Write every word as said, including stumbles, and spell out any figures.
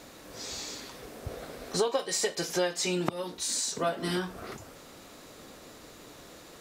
Because I've got this set to thirteen volts right now.